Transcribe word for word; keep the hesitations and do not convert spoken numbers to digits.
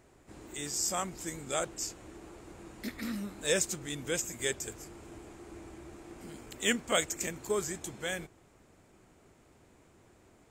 is something that has to be investigated. Impact can cause it to burn.